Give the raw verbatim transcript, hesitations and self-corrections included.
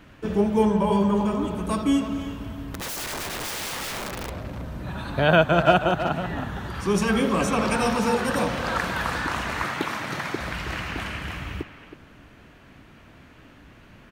Kom-kom bawah undang-undang ini, tetapi so saya bebas lah, kata apa saya kata.